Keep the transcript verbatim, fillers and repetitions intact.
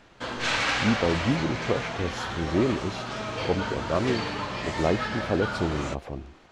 Wie bei diesem Crashtest zu sehen ist, kommt er dann mit leichten Verletzungen davon.